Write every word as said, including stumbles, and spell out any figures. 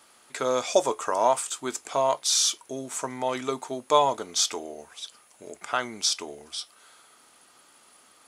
A hovercraft with parts all from my local bargain stores or pound stores.